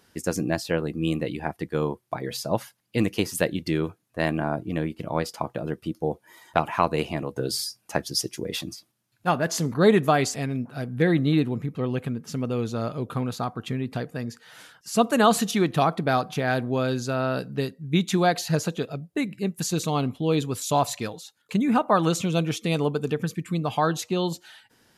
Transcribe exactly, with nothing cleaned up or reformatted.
It doesn't necessarily mean that you have to go by yourself. In the cases that you do, then uh, you know you can always talk to other people about how they handle those types of situations. No, that's some great advice and uh, very needed when people are looking at some of those uh, OCONUS opportunity type things. Something else that you had talked about, Chad, was uh, that V two X has such a, a big emphasis on employees with soft skills. Can you help our listeners understand a little bit the difference between the hard skills?